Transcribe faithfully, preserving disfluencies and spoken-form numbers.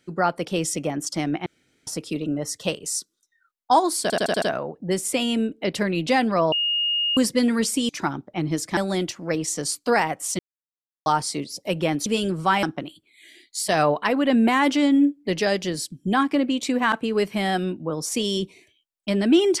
who brought the case against him and prosecuting this case. Also, the same attorney general who has been receiving Trump and his violent racist threats in lawsuits against the violent company. So I would imagine the judge is not going to be too happy with him. We'll see. In the meantime,